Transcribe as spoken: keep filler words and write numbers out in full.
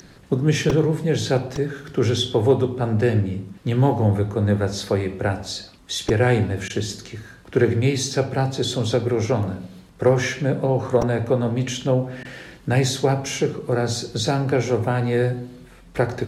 Módlmy się również za tych, którzy z powodu pandemii nie mogą wykonywać swojej pracy. Wspierajmy wszystkich, których miejsca pracy są zagrożone. Prośmy o ochronę ekonomiczną najsłabszych oraz zaangażowanie w praktykowanie